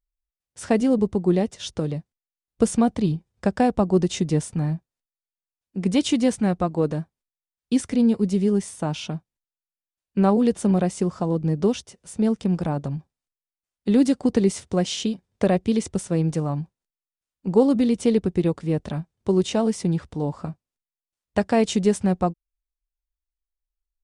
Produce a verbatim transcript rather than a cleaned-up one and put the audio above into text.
Сходила бы погулять, что ли? Посмотри, какая погода чудесная. Где чудесная погода? Искренне удивилась Саша. На улице моросил холодный дождь с мелким градом. Люди кутались в плащи, торопились по своим делам. Голуби летели поперек ветра, получалось у них плохо. Такая чудесная погода.